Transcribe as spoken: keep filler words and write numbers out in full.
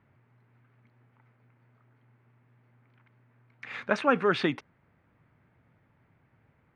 That's why verse eighteen